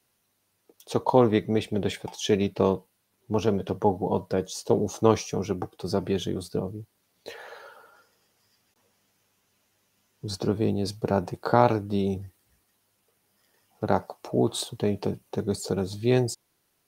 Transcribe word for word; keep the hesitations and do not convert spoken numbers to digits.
Cokolwiek myśmy doświadczyli, to możemy to Bogu oddać z tą ufnością, że Bóg to zabierze i uzdrowi. Uzdrowienie z bradykardii, rak płuc, tutaj to, tego jest coraz więcej.